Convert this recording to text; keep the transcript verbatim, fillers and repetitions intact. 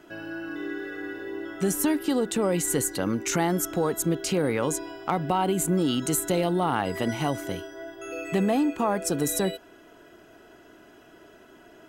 The circulatory system transports materials our bodies need to stay alive and healthy. The main parts of the circulatory